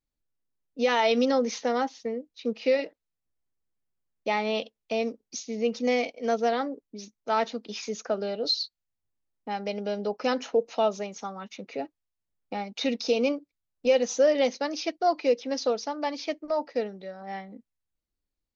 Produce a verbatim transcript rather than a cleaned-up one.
Ya emin ol istemezsin. Çünkü yani hem sizinkine nazaran biz daha çok işsiz kalıyoruz. Yani benim bölümde okuyan çok fazla insan var çünkü. Yani Türkiye'nin yarısı resmen işletme okuyor. Kime sorsam ben işletme okuyorum diyor yani.